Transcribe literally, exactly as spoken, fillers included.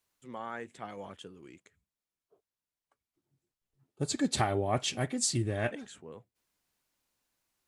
My tie watch of the week. That's a good tie watch. I could see that. Thanks, Will.